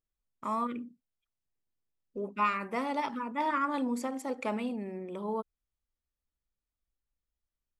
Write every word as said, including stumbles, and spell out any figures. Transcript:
اه. وبعدها لا بعدها عمل مسلسل كمان اللي هو